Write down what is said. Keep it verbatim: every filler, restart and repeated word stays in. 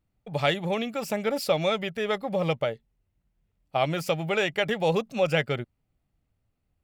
ଭାଇଭଉଣୀଙ୍କ ସାଙ୍ଗରେ ସମୟ ବିତେଇବାକୁ ଭଲପାଏ । ଆମେ ସବୁବେଳେ ଏକାଠି ବହୁତ ମଜା କରୁ ।